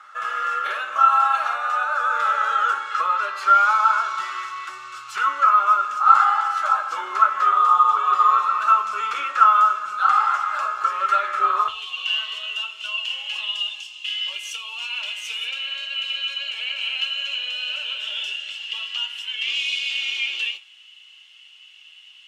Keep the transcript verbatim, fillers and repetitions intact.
in my heart, but I tried to run. I tried to Though I knew it wouldn't help me none, cause I could.